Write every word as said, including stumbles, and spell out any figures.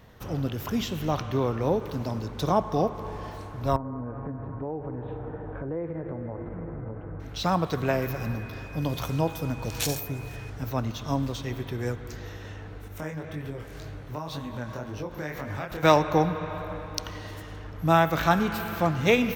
onder de Friese vlag doorloopt en dan de trap op, dan vindt u boven is gelegenheid om samen te blijven en om onder het genot van een kop koffie en van iets anders eventueel. Fijn dat u er was en u bent daar dus ook bij van harte welkom. Maar we gaan niet van heen